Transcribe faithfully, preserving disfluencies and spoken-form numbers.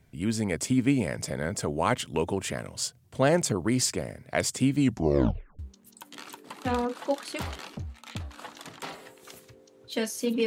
using a T V antenna to watch local channels. Plan to rescan as T V bro. Так, пупсик. Сейчас себе